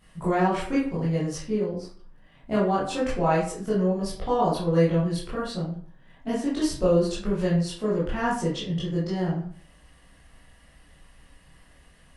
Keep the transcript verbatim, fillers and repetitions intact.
growled frequently at his heels, and once or twice its enormous paws were laid on his person, as if disposed to prevent his further passage into the den.